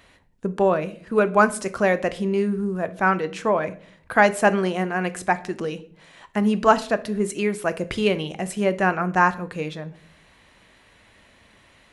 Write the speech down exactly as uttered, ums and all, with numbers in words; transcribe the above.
The boy, who had once declared that he knew who had founded Troy, cried suddenly and unexpectedly, and he blushed up to his ears like a peony, as he had done on that occasion.